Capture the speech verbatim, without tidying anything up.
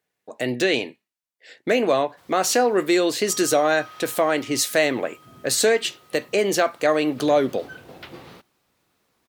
and Dean. Meanwhile, Marcel reveals his desire to find his family, a search that ends up going global.